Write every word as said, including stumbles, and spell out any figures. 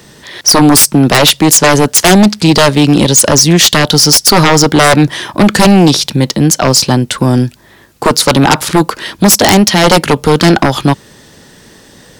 So mussten beispielsweise zwei Mitglieder wegen ihres Asylstatuses zu Hause bleiben und können nicht mit ins Ausland touren. Kurz vor dem Abflug musste ein Teil der Gruppe dann auch noch